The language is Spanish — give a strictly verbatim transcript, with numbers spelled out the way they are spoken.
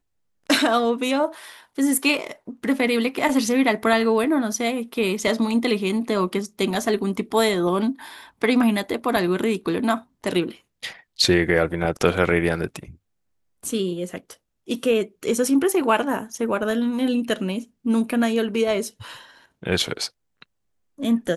Obvio, pues es que preferible que hacerse viral por algo bueno, no sé, que seas muy inteligente o que tengas algún tipo de don, pero imagínate por algo ridículo, no, terrible. Sí, que al final todos se reirían de ti. Sí, exacto. Y que eso siempre se guarda, se guarda en el internet, nunca nadie olvida eso. Eso es.